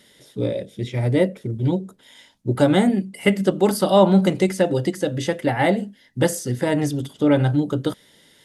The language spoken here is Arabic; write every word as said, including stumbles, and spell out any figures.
في في شهادات في البنوك. وكمان حتة البورصة اه ممكن تكسب وتكسب بشكل عالي، بس فيها نسبة خطورة انك ممكن تخسر